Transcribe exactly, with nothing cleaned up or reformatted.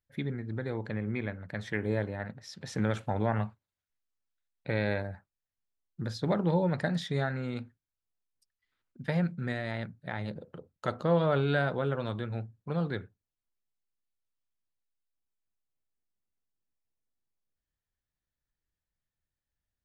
في بالنسبة لي هو كان الميلان، ما كانش الريال يعني، بس بس ده مش موضوعنا. آه بس برضه هو ما كانش يعني فاهم ما يعني كاكا ولا ولا رونالدينهو رونالدينهو.